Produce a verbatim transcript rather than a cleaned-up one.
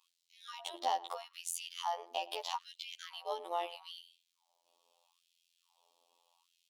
মইতো তাতকৈ বেছি ধান একে থাপতে আনিব নোৱাৰিমেই।